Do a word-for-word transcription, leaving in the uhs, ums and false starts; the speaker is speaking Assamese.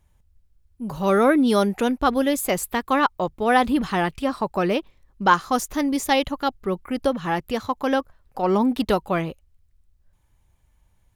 ঘৰৰ নিয়ন্ত্ৰণ পাবলৈ চেষ্টা কৰা অপৰাধী ভাড়াতীয়াসকলে বাসস্থান বিচাৰি থকা প্ৰকৃত ভাড়াতীয়াসকলক কলংকিত কৰে।